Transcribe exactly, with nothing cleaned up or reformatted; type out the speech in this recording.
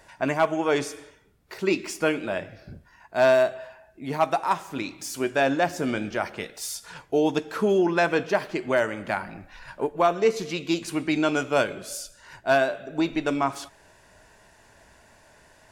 And they have all those cliques, don't they? Uh, you have the athletes with their Letterman jackets, or the cool leather jacket-wearing gang. Well, liturgy geeks would be none of those. Uh, we'd be the maths